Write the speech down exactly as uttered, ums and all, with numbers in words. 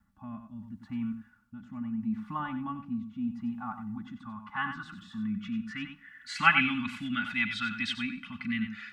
part of the team that's running the Flying Monkeys G T out in Wichita, Kansas, which is a new G T. Slightly longer format for the episode this week, clocking in